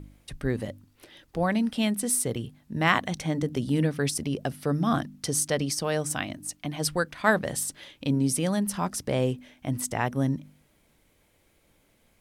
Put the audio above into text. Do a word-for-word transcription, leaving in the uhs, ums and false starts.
to prove it. Born in Kansas City, Matt attended the University of Vermont to study soil science and has worked harvests in New Zealand's Hawke's Bay and Staglin